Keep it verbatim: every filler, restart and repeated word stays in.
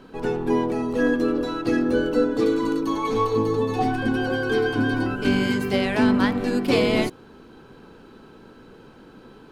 Is there a man who cares?